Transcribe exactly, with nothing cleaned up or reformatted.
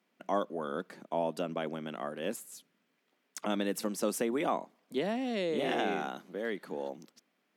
artwork, all done by women artists. Um, and it's from So Say We All. Yay! Yeah, very cool.